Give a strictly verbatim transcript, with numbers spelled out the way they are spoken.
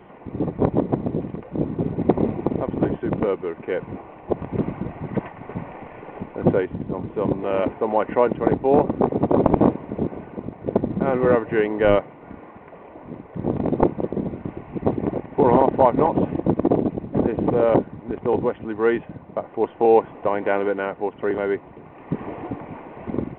Absolutely superb little kit. Let's say on some uh, on my Trident twenty-four, and we're averaging uh, four and a half, five knots. This uh, this northwesterly breeze, about force four, dying down a bit now, force three maybe.